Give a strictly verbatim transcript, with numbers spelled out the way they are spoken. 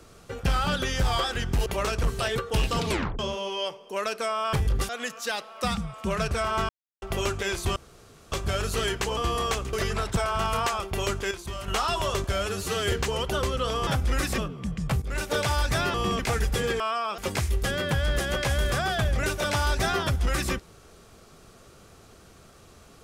కొడకా చెత్త కొడకా కరుసైపోయినకా కోటేశ్వరరావు కరుసైపోతావురో మిడతలాగా పడితే